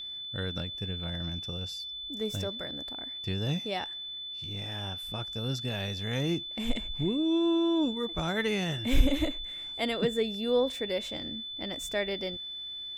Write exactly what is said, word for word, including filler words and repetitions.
or like the environmentalists. They like, still burn the tar. Do they? Yeah. Yeah, fuck those guys, right? Woo, we're partying. And it was a Yule tradition, and it started in